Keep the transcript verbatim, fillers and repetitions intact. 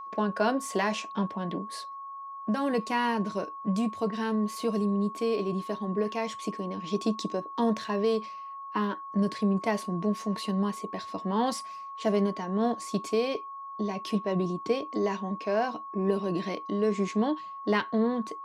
point com slash un point douze. Dans le cadre du programme sur l'immunité et les différents blocages psycho-énergétiques qui peuvent entraver à notre immunité, à son bon fonctionnement, à ses performances, j'avais notamment cité la culpabilité, la rancœur, le regret, le jugement, la honte